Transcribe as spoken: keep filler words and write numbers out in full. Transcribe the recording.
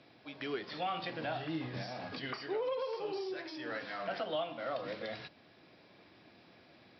We do it. You want to take it out? Jeez. Yeah. Dude, you're so sexy right now. That's man. a long barrel right there.